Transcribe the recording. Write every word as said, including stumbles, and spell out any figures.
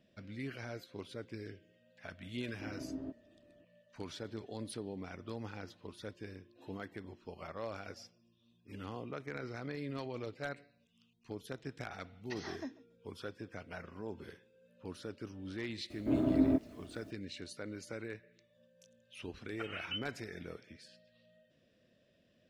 تبلیغ هست، فرصت تبیین هست، فرصت انس با مردم هست، فرصت کمک به فقرا هست، اینها. لکن از همه اینها بالاتر فرصت تعبده، فرصت تقربه، فرصت روزه ایست که میگیرید، فرصت نشستن سر سفره رحمت الهی است.